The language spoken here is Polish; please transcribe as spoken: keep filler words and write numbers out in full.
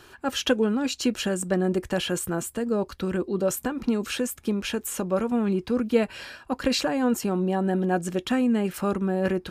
a w szczególności przez Benedykta szesnastego, który udostępnił wszystkim przedsoborową liturgię, określając ją mianem nadzwyczajnej formy rytualnej